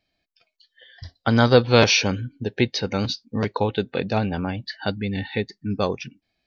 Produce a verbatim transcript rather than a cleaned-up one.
Another version, "The Pizza Dance", recorded by Dynamite, had been a hit in Belgium.